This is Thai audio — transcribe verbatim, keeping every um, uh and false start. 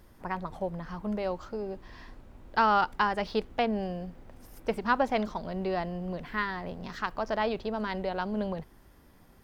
ประกันสังคมนะคะคุณเบลคือเอ่ออาจจะคิดเป็น เจ็ดสิบห้าเปอร์เซ็นต์ ของเงินเดือน หนึ่งหมื่นห้าพัน อะไรอย่างเงี้ยค่ะก็จะได้อยู่ที่ประมาณเดือนละ หนึ่งหมื่น